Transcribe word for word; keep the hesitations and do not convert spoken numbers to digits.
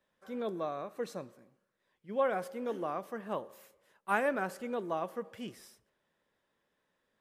asking Allah for something. You are asking Allah for health. I am asking Allah for peace.